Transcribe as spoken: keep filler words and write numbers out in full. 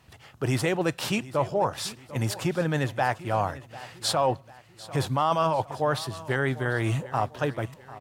But he's able to keep the horse, and he's keeping him in his backyard. So his mama, of course, is very, very, uh, played by